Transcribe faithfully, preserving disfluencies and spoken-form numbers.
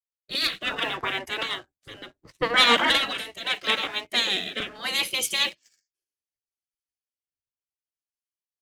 Y pues bueno, cuarentena, cuando me agarró la cuarentena claramente era muy difícil